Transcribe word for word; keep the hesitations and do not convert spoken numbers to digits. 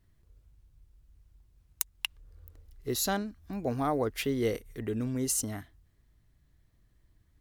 Esuan mbɔho awɔtwe yɛ aduonum esia.